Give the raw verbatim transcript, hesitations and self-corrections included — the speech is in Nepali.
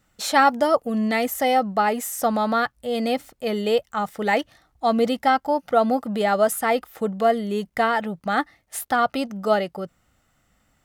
ख्रिष्टाब्द उन्नाइस सय बाइससम्ममा एनएफएलले आफूलाई अमेरिकाको प्रमुख व्यावसायिक फुटबल लिगका रूपमा स्थापित गरेको थियो।